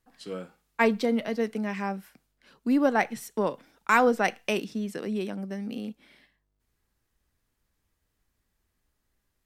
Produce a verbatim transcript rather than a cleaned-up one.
Sure. I genu- I don't think I have. We were like, well, I was like eight. He's a year younger than me.